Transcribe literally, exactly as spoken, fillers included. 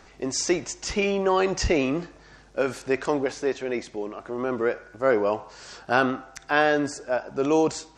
In seat T nineteen of the Congress Theatre in Eastbourne. I can remember it very well. Um, and uh, the Lord